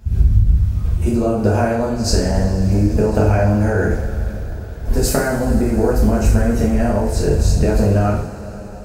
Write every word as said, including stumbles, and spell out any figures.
He loved the Highlands and he built a Highland herd. This farm wouldn't be worth much for anything else. It's definitely not